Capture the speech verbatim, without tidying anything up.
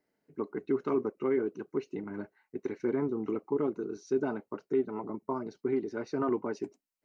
Advokat juht Albert Oja ütleb Postimehele, et referendum tuleb korraldada, sest seda need parteid oma kampaanias põhilise asjana lubasid.